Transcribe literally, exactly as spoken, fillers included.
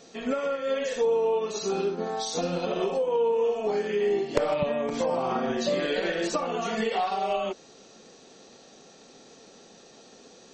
人说是舍我为养，传接上去啊。